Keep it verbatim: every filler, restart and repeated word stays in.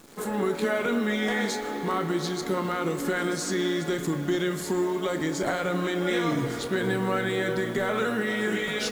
From academies, my bitches come out of fantasies. They forbidden fruit like it's Adam and Eve. Spending money at the gallery.